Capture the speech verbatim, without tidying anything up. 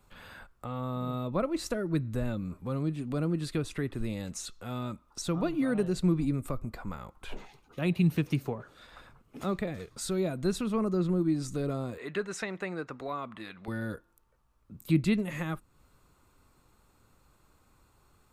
Uh, why don't we start with them? Why don't we just, why don't we just go straight to the ants? Uh, so what All year right. did this movie even fucking come out? nineteen fifty-four. Okay, so yeah, this was one of those movies that uh, it did the same thing that The Blob did, where you didn't have